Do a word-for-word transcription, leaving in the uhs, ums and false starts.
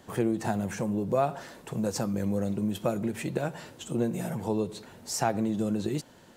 ხერხული თანამშრომლობა თუნდაც ამ მემორანდუმის ფარგლებში და სტუდენტი არა მხოლოდ საგნის დონეზე